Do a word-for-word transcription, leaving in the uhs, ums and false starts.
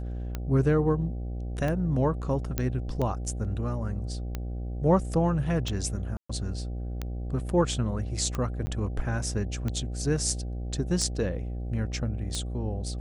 where there were then more cultivated plots than dwellings, more thorn hedges than houses. But fortunately he struck into a passage which exists to this day near Trinity Schools.